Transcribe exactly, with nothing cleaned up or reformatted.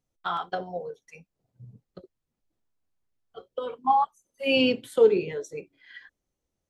Ah, da molti. Dottor Mossi, psoriasi.